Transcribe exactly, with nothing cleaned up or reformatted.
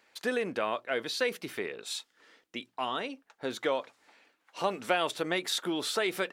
still in dark over safety fears. The I has got Hunt vows to make schools safe at